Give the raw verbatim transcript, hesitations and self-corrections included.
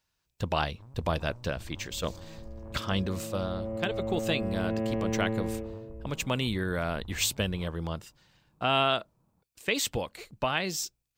to buy to buy that uh, feature. So kind of uh, kind of a cool thing uh, to keep on track of how much money you're uh, you're spending every month. Uh, Facebook buys